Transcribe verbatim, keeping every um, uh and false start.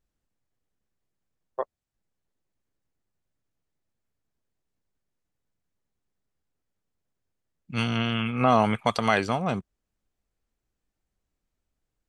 Hum, não, me conta mais, não lembro.